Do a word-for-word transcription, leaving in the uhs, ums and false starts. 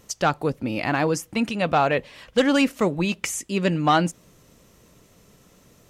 stuck with me. And I was thinking about it literally for weeks, even months.